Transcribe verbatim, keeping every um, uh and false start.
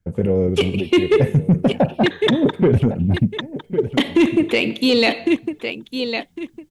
pero... Perdón, perdón. Tranquila, tranquila.